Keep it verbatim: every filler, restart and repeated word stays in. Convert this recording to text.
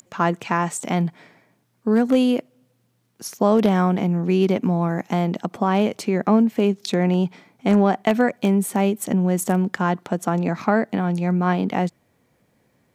podcast and really slow down and read it more and apply it to your own faith journey and whatever insights and wisdom God puts on your heart and on your mind as